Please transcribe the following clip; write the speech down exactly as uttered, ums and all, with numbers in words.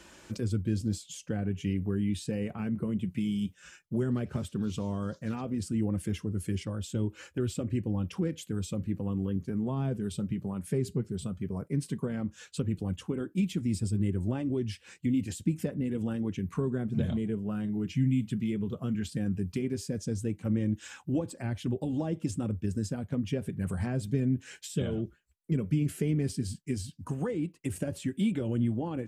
as a business strategy where you say, I'm going to be where my customers are. And obviously you want to fish where the fish are. So there are some people on Twitch. There are some people on LinkedIn Live. There are some people on Facebook. There are some people on Instagram, some people on Twitter. Each of these has a native language. You need to speak that native language and program to that yeah. native language. You need to be able to understand the data sets as they come in, what's actionable. A like is not a business outcome, Jeff. It never has been. So, yeah. you know, being famous is, is great if that's your ego and you want it.